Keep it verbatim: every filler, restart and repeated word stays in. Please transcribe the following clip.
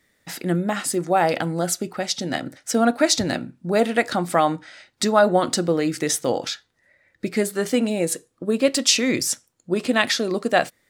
in a massive way unless we question them. So we want to question them. Where did it come from? Do I want to believe this thought? Because the thing is, we get to choose. We can actually look at that